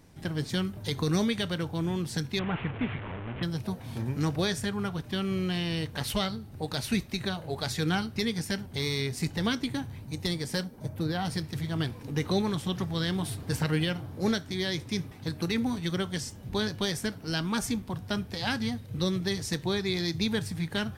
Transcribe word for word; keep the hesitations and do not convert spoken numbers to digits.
Intervención económica, pero con un sentido más científico, ¿me entiendes tú? Uh-huh. No puede ser una cuestión eh, casual o casuística, ocasional, tiene que ser eh, sistemática y tiene que ser estudiada científicamente, de cómo nosotros podemos desarrollar una actividad distinta. El turismo yo creo que es, puede, puede ser la más importante área donde se puede diversificar